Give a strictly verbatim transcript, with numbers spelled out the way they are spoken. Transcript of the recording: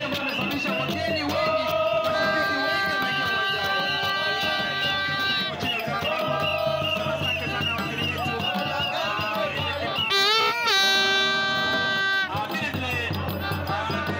Wamesababisha wageni wengi, mashabiki wengi wameingia uwanjani. Asante sana wageni wetu.